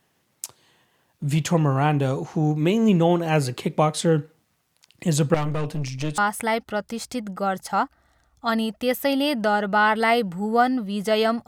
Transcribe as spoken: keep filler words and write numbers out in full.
Vitor Miranda, who mainly known as a kickboxer, is a brown belt in jiu-jitsu. आसलाई प्रतिष्ठित गर्छ अनि त्यसैले दरबारलाई भुवन विजयम